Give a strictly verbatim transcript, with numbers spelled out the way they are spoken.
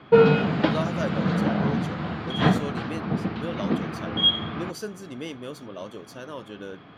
不知道它到底能产多久。我就是说里面没有老韭菜，如果甚至里面也没有什么老韭菜，那我觉得